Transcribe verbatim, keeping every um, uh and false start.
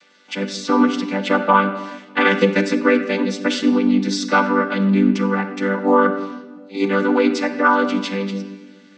I have so much to catch up on, and I think that's a great thing, especially when you discover a new director or, you know, the way technology changes.